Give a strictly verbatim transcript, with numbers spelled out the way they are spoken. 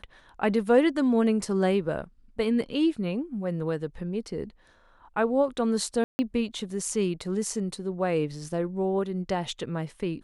I devoted the morning to labour, but in the evening, when the weather permitted, I walked on the stony beach of the sea to listen to the waves as they roared and dashed at my feet